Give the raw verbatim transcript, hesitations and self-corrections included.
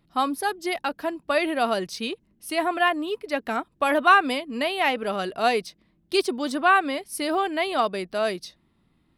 हमसब जे एखन पढ़ि रहल छी से हमरा नीक जकाँ पढ़बामे नहि आबि रहल अछि, किछु बुझबामे सेहो नहि अबैत अछि।